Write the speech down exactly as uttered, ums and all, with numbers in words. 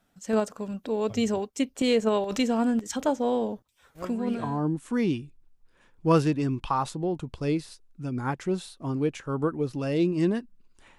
제가 그럼 또 어디서 오티티에서 어디서 하는지 찾아서 Every 그거는 arm free. Was it impossible to place the mattress on which Herbert was laying in it?